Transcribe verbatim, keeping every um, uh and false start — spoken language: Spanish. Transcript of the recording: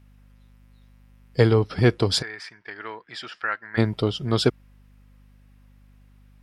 El objeto se desintegró y sus fragmentos no se